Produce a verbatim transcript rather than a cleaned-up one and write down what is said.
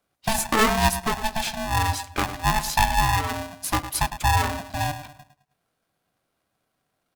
His earliest publication was W C U N Subset twelve.